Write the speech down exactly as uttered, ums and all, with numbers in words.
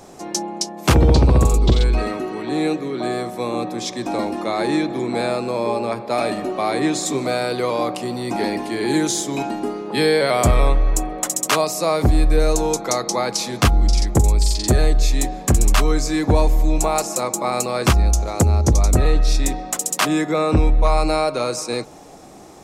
Formando elenco lindo, levanta os que tão caído. Menor, nós tá aí pra isso, melhor que ninguém, que isso. Yeah, nossa vida é louca com atitude consciente. Um, dois igual fumaça pra nós entrar na tua mente. Ligando pra nada sem